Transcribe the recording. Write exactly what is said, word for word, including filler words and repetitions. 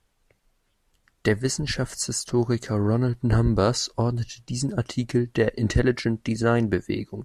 Der Wissenschaftshistoriker Ronald Numbers ordnete diesen Artikel der Intelligent-Design-Bewegung